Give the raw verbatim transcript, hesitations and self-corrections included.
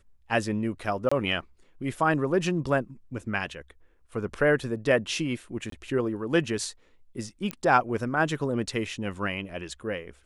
As in New Caledonia, we find religion blent with magic, for the prayer to the dead chief, which is purely religious, is eked out with a magical imitation of rain at his grave.